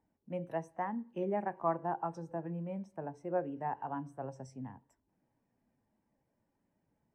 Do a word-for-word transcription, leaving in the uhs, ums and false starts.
Mentrestant, ella recorda els esdeveniments de la seva vida abans de l'assassinat.